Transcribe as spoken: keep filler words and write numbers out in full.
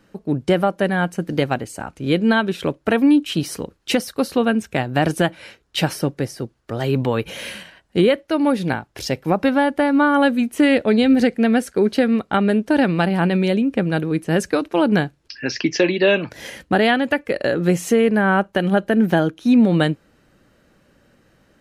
roku devatenáct set devadesát jedna vyšlo první číslo československé verze časopisu Playboy. Je to možná překvapivé téma, ale víc si o něm řekneme s koučem a mentorem Mariánem Jelínkem na Dvojce. Hezké odpoledne. Hezký celý den. Mariáne, tak vy si na tenhle ten velký moment